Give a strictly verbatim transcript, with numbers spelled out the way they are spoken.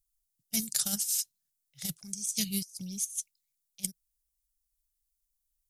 Pencroff, répondit Cyrus Smith,